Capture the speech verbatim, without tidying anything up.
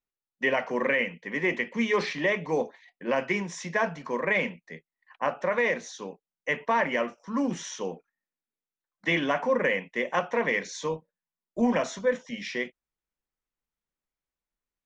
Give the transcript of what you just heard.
della corrente. Vedete, qui io ci leggo la densità di corrente attraverso, è pari al flusso della corrente attraverso una superficie